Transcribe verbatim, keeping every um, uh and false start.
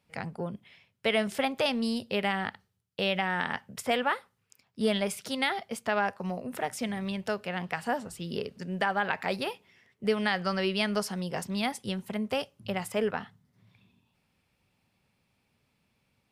Cancún. Pero enfrente de mí era, era selva y en la esquina estaba como un fraccionamiento que eran casas, así dada la calle, de una donde vivían dos amigas mías y enfrente era selva.